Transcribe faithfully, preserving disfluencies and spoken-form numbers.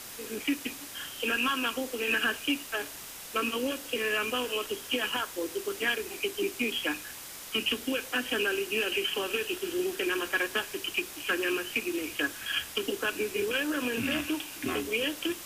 Kuna mama huko nina hakika mama wote ambao mtasikia hapo tuko tayari kukitisha tuchukue personally juu ya vifua vyetu tuzunguke na makaratasi tukikusanya masignature tukukabidhi wewe mwenzetu ndugu yetu